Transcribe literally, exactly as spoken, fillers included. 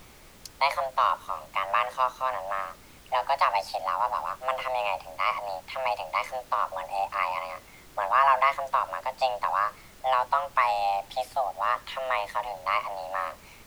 ได้คำตอบของการบ้านข้อข้อนั้นมาเราก็จะไปคิดแล้วว่าแบบว่ามันทำยังไงถึงได้อันนี้ทำไมถึงได้คำตอบเหมือน เอ ไอ อะไรเงี้ยเหมือนว่าเราได้คำตอบมาก็จริงแต่ว่าเราต้องไปพิสูจน์ว่าทำไมเขาถึงได้อันนี้มา